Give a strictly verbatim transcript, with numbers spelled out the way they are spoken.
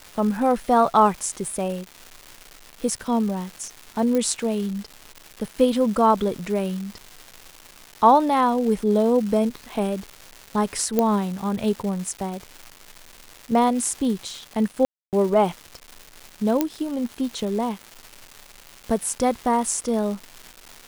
from her fell arts to save. His comrades, unrestrained, the fatal goblet drained. All now with low bent head, like swine on acorns fed. Man's speech and form were reft, no human feature left, but steadfast still,